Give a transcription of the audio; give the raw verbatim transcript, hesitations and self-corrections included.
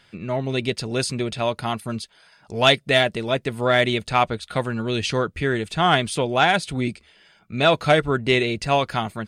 normally get to listen to a teleconference like that. They like the variety of topics covered in a really short period of time. So last week, Mel Kiper did a teleconference